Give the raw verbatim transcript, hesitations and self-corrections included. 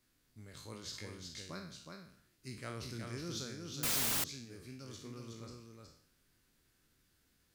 mejores que en España, España. Y que a los treinta y dos años defiendan los colores de la